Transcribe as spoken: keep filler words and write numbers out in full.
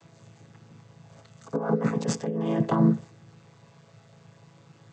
Ладно, хоть остальные там.